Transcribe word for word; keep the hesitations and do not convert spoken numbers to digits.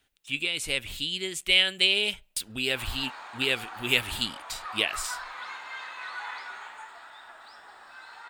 Do you guys have heaters down there? We have heat. We have we have heat. Yes.